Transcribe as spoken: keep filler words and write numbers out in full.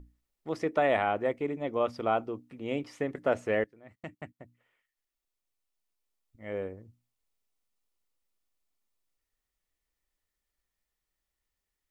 você tá errado. É aquele negócio lá do cliente sempre tá certo, né? É,